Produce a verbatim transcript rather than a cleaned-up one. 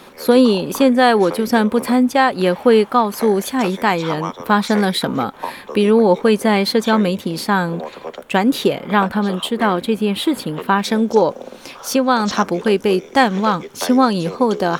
所以现在我就算不参加，也会告诉下一代人发生了什么。比如我会在社交媒体上转帖，让他们知道这件事情发生过，希望它不会被淡忘，希望以后的